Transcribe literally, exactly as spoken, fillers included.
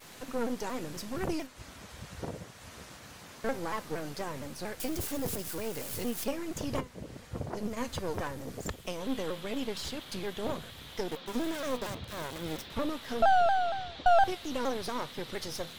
lab-grown diamonds worthy of lab-grown diamonds are independently graded and guaranteed the natural diamonds, and they're ready to ship to your door. Go to Blue Nile dot com and use promo code fifty dollars off your purchase of